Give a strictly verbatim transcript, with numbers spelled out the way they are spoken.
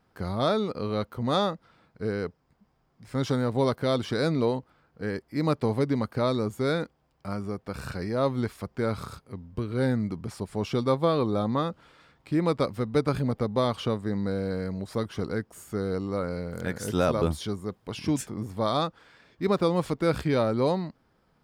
קהל, רק מה, לפני שאני אעבור לקהל שאין לו, אם אתה עובד עם הקהל הזה, אז אתה חייב לפתח ברנד בסופו של דבר. למה? כי אם אתה, ובטח אם אתה בא עכשיו עם מושג של אקס לאבס, שזה פשוט זוועה, אם אתה לא מפתח יעלום,